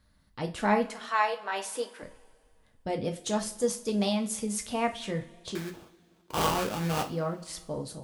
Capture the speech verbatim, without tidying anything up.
I tried to hide my secret, but if justice demands his capture, Chief, I am at your disposal.